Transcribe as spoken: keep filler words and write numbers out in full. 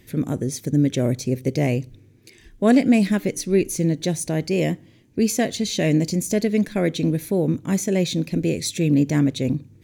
from others for the majority of the day. While it may have its roots in a just idea, research has shown that instead of encouraging reform, isolation can be extremely damaging.